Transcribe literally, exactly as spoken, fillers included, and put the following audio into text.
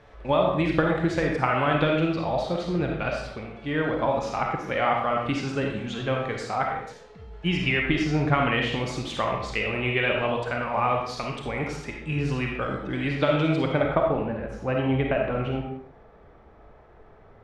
Well, these Burning Crusade Timeline dungeons also have some of the best twink gear with all the sockets they offer on pieces that usually don't get sockets. These gear pieces in combination with some strong scaling you get at level ten allow some twinks to easily burn through these dungeons within a couple of minutes, letting you get that dungeon